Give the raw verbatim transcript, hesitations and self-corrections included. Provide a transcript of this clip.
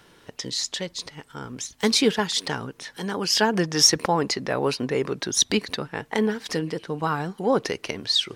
to stretch her arms. And she rushed out. And I was rather disappointed I wasn't able to speak to her. And after a little while, water came through.